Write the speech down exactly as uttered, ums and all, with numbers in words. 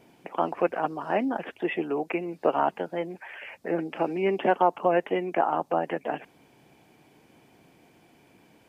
Frankfurt am Main als Psychologin, Beraterin und Familientherapeutin gearbeitet, als